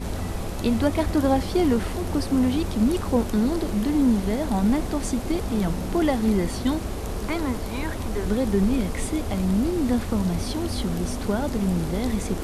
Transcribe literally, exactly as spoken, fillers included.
Il doit cartographier le fond cosmologique micro-ondes de l'univers en intensité et en polarisation, des mesures qui devraient donner accès à une mine d'informations sur l'histoire de l'univers et ses